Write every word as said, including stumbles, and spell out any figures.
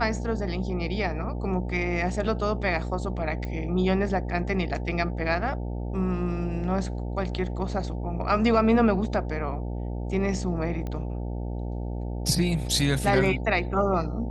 maestros de la ingeniería, ¿no? Como que hacerlo todo pegajoso para que millones la canten y la tengan pegada, mm, no es cualquier cosa, supongo. Ah, digo, a mí no me gusta, pero tiene su mérito. Sí, sí, al La final letra y todo, ¿no?